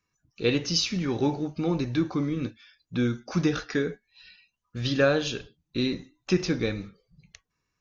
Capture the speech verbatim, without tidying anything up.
Elle est issue du regroupement des deux communes de Couderke village et Tettegem.